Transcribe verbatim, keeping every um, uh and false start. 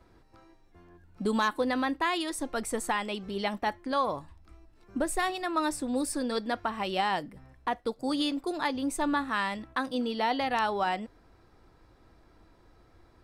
Dumako naman tayo sa pagsasanay bilang tatlo. Basahin ang mga sumusunod na pahayag at tukuyin kung aling samahan ang inilalarawan